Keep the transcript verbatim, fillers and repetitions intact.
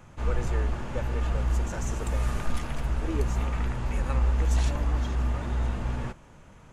What is your definition of success as a band? What do you say? Man, I don't know.